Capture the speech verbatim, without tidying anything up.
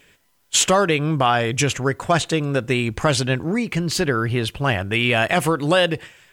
starting by just requesting that the president reconsider his plan. The uh, effort led